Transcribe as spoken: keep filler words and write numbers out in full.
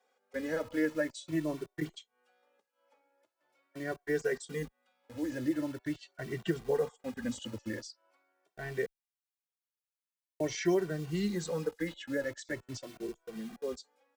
when you have players like Sunil on the pitch, when you have players like Sunil, who is a leader on the pitch, and it gives a lot of confidence to the players. And uh, for sure, when he is on the pitch, we are expecting some goals from him, because